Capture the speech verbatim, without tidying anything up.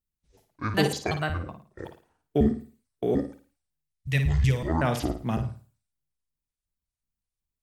Nästan. Och, och det gör alltså att man